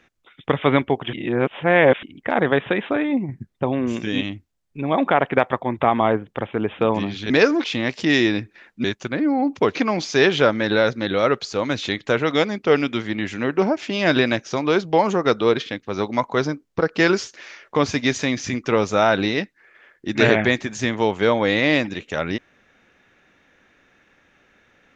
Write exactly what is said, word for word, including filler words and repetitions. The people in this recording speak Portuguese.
pra fazer um pouco de C F. E, cara, vai ser isso aí. Então, Sim. não é um cara que dá pra contar mais pra seleção, né? Mesmo que tinha que... De jeito nenhum, pô. Que não seja a melhor, melhor opção, mas tinha que estar jogando em torno do Vini Júnior e do Rafinha ali, né? Que são dois bons jogadores. Tinha que fazer alguma coisa pra que eles conseguissem se entrosar ali e, de é. repente, desenvolver um Endrick ali.